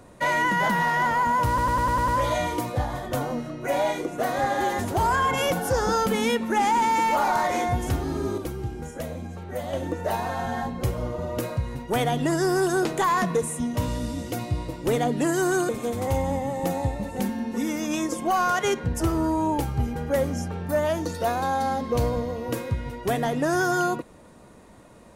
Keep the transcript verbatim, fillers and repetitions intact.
When I look at the sea, when I look ahead, He is worthy to be praised. Praise the Lord. When I look